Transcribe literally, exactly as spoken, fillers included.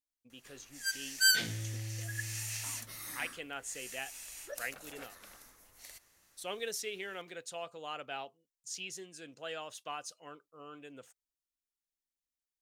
because you gave to them. I cannot say that, frankly, enough. So I'm going to sit here and I'm going to talk a lot about seasons and playoff spots aren't earned in the